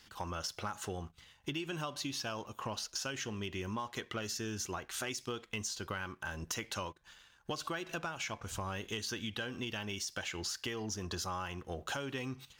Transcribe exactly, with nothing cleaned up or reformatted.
commerce platform. It even helps you sell across social media marketplaces like Facebook, Instagram, and TikTok. What's great about Shopify is that you don't need any special skills in design or coding.